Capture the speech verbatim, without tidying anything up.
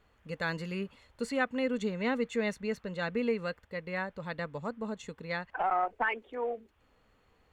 ਗੀਤਾਂਜਲੀ, ਤੁਸੀਂ ਆਪਣੇ ਰੁਝੇਵਿਆਂ ਵਿੱਚੋਂ ਐਸ ਬੀ ਐਸ ਪੰਜਾਬੀ ਲਈ ਵਕਤ ਕੱਢਿਆ, ਤੁਹਾਡਾ ਬਹੁਤ ਬਹੁਤ ਸ਼ੁਕਰੀਆ। Thank you.